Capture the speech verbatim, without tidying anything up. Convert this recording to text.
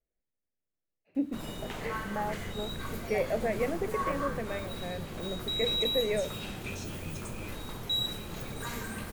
Más dos Que, o sea, ya no sé qué piensas de Mine, o sea, no sé qué, qué te dio.